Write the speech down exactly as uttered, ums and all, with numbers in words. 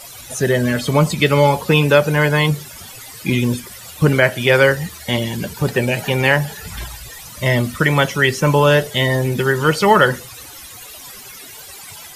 That's it in there. So once you get them all cleaned up and everything, you can just put them back together and put them back in there and pretty much reassemble it in the reverse order.